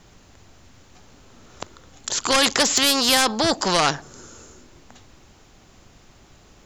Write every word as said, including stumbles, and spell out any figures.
сколько свинья буква